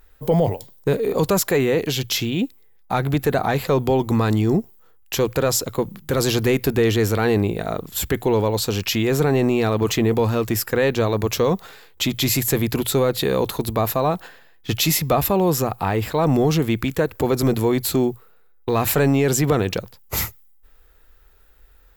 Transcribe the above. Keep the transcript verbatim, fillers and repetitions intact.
pomohlo. Otázka je, že či, ak by teda Eichel bol k Manu, čo teraz, ako, teraz je, že day to day, že je zranený a špekulovalo sa, že či je zranený, alebo či nebol healthy scratch, alebo čo, či, či si chce vytrucovať odchod z Buffalo, že či si Buffalo za Eichla môže vypýtať, povedzme, dvojicu Lafreniere-Zibanejad.